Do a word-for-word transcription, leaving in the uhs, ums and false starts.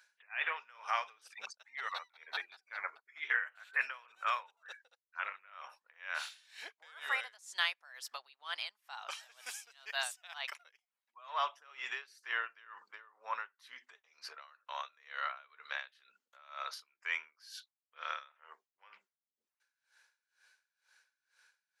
I don't know how those things appear on there. They just kind of appear. I don't know. I don't know. Yeah. We're afraid of the snipers, but we want info. So it's, you know, the exactly. like. Well, I'll tell you this: there, there, there are one or two things that aren't on there. I would imagine uh, some things. Uh, one.